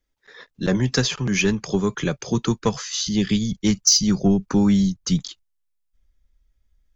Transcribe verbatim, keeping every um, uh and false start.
La mutation du gène provoque la protoporphyrie érythropoïétique.